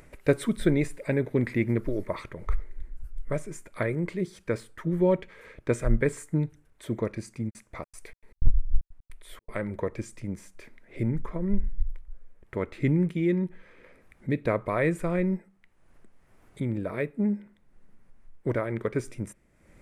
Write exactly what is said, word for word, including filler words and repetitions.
Dazu zunächst eine grundlegende Beobachtung. Was ist eigentlich das Tu-Wort, das am besten zu Gottesdienst passt? Zu einem Gottesdienst hinkommen, dorthin gehen, mit dabei sein, ihn leiten oder einen Gottesdienst